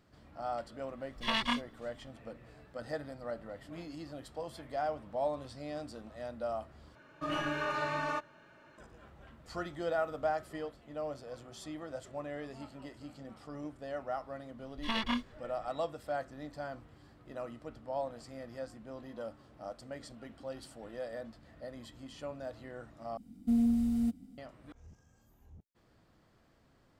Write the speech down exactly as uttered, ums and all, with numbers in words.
uh, to be able to make the necessary corrections, but but headed in the right direction. He, he's an explosive guy with the ball in his hands, and and uh, pretty good out of the backfield. You know, as, as a receiver, that's one area that he can get he can improve there, route running ability. But, but uh, I love the fact that anytime, you know, you put the ball in his hand, he has the ability to uh, to make some big plays for you, and and he's he's shown that here. Uh, yeah.